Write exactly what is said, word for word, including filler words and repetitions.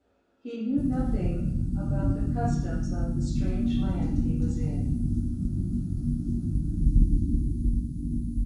He knew nothing about the customs of the strange land he was in.